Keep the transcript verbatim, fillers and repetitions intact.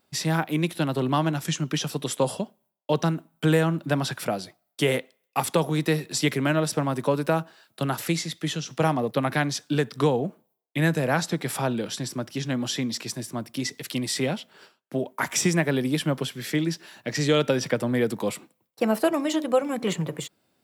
είναι και το να τολμάμε να αφήσουμε πίσω αυτό το στόχο όταν πλέον δεν μας εκφράζει. Και αυτό ακούγεται συγκεκριμένο, αλλά στην πραγματικότητα το να αφήσεις πίσω σου πράγματα, το να κάνεις let go, είναι ένα τεράστιο κεφάλαιο συναισθηματικής νοημοσύνης και συναισθηματικής ευκαινησίας που αξίζει να καλλιεργήσουμε, όπως είπε η φίλη, αξίζει όλα τα δισεκατομμύρια του κόσμου. Και με αυτό νομίζω ότι μπορούμε να κλείσουμε το επεισόδιο.